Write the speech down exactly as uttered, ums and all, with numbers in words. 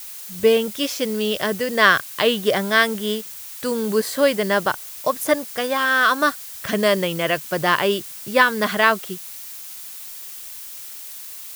ꯕꯦꯡꯛꯀꯤ ꯁꯤꯟꯃꯤ ꯑꯗꯨꯅ ꯑꯩꯒꯤ ꯑꯉꯥꯡꯒꯤ ꯇꯨꯡꯕꯨ ꯁꯣꯏꯗꯅꯕ ꯑꯣꯞꯁꯟ ꯀꯌꯥ ꯑꯃ ꯈꯟꯅ ꯅꯩꯅꯔꯛꯄꯗ ꯑꯩ ꯌꯥꯝꯅ ꯍꯔꯥꯎꯈꯤ ꯫